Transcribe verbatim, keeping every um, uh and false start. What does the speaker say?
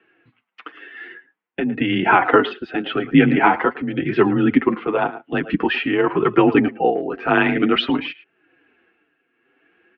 indie hackers, essentially. The indie hacker community is a really good one for that. Like, people share what they're building all the time, and there's so much